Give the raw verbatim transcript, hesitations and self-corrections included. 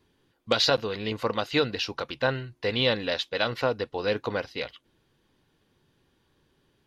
Basado en la información de su capitán, tenían la esperanza de poder comerciar.